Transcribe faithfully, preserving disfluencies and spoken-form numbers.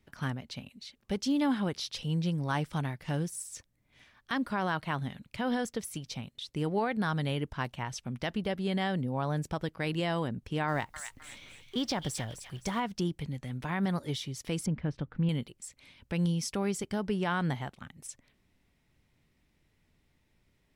climate change. But do you know how it's changing life on our coasts? I'm Carlisle Calhoun, co-host of Sea Change, the award-nominated podcast from W W N O, New Orleans Public Radio, and P R X. Each episode, we dive deep into the environmental issues facing coastal communities, bringing you stories that go beyond the headlines.